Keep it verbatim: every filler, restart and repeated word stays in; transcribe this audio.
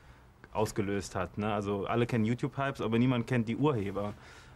ausgelöst hat. Ne? Also alle kennen YouTube-Hypes, aber niemand kennt die Urheber.